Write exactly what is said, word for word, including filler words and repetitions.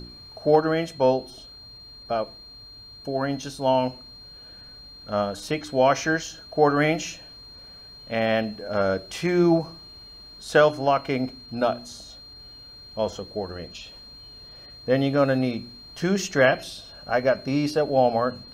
quarter inch bolts, about four inches long, uh, six washers, quarter inch, and uh, two self-locking nuts, also quarter inch. Then you're going to need two straps. I got these at Walmart.